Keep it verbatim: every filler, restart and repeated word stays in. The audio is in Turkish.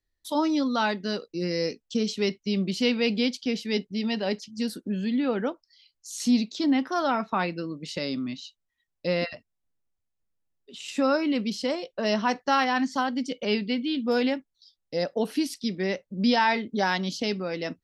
son yıllarda e, keşfettiğim bir şey ve geç keşfettiğime de açıkçası üzülüyorum. Sirke ne kadar faydalı bir şeymiş. E, Şöyle bir şey, e, hatta yani sadece evde değil, böyle e, ofis gibi bir yer, yani şey, böyle